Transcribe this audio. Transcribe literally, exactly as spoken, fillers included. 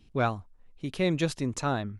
Well, he came just in time.